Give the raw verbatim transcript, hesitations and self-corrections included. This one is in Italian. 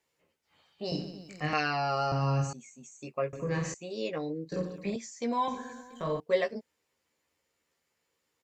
Sì, eh, sì, sì, sì, qualcuna sì, non troppissimo. So, quella che